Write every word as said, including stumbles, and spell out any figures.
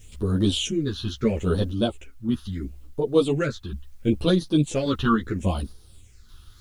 Berg as soon as his daughter had left with you, but was arrested and placed in solitary confinement.